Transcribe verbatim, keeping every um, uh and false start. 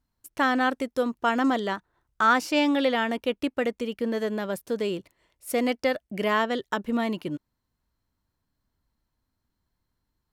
സ്ഥാനാർത്ഥിത്വം പണമല്ല, ആശയങ്ങളിലാണ് കെട്ടിപ്പടുത്തിരിക്കുന്നതെന്ന വസ്തുതയിൽ senator gravel അഭിമാനിക്കുന്നു.